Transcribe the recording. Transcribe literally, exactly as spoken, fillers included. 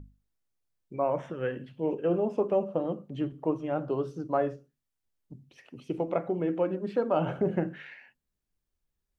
Nossa, velho. Tipo, eu não sou tão fã de cozinhar doces, mas se for pra comer, pode me chamar.